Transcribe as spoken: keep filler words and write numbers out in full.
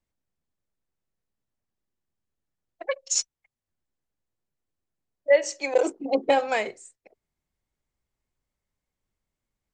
Acho que você é mais.